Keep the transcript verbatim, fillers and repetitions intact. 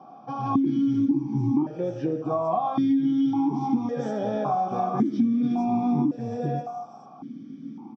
جدا